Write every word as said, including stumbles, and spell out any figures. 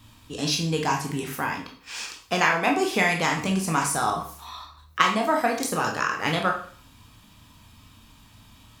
and she needed God to be a friend. And I remember hearing that and thinking to myself, I never heard this about God. I never